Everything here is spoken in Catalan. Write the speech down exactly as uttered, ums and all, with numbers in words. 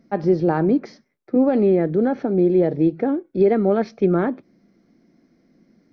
Els islàmics provenia d'una família rica i era molt estimat.